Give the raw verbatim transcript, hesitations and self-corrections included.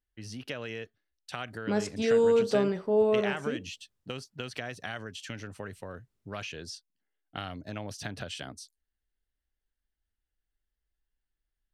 Zeke Elliott, Todd Gurley, Matthew, and Trent Richardson, Hall, they averaged those those guys averaged two hundred forty-four rushes um, and almost ten touchdowns.